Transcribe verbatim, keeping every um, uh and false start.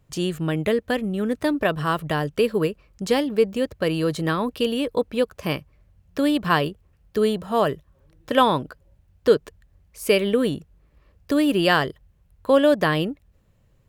जीवमंडल पर न्यूनतम प्रभाव डालते हुए जल विद्युत परियोजनाओं के लिए उपयुक्त हैं तुइभाइ, तुइभौल, त्लौंग, तुत, सेरलुइ, तुइरियाल, कोलोदाइन।